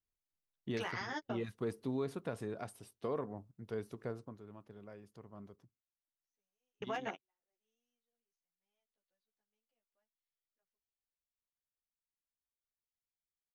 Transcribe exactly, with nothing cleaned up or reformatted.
Y después, y Claro. después tú eso te hace hasta estorbo. Entonces tú qué haces con todo ese material ahí estorbándote. Y Y, bueno, y ladrillos y cemento, todo eso también que después los